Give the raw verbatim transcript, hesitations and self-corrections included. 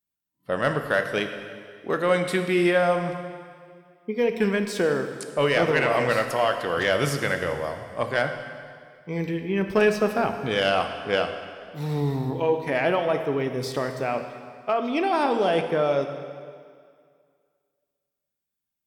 If I remember correctly, we're going to be, um... You gotta convince her. Oh, yeah, we're gonna, I'm gonna talk to her. Yeah, this is gonna go well. Okay. You're gonna, you're gonna play stuff out. Yeah, yeah. Ooh, okay, I don't like the way this starts out. Um, you know how, like, uh...